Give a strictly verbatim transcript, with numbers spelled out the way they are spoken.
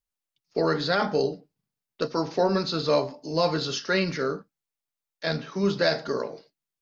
For example, the performances of Love is a Stranger and Who's That Girl?